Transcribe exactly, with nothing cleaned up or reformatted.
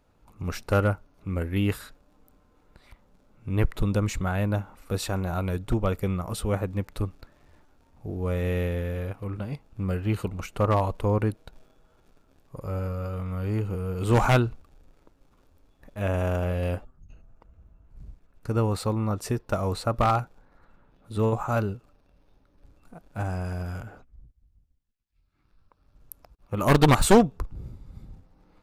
المشتري، المريخ، نبتون ده مش معانا بس يعني هنعدوه بعد كده ناقص واحد نبتون، وقلنا ايه المريخ المشتري عطارد آه مريخ آه زحل آه كده وصلنا لستة او سبعة. زحل آه الارض محسوب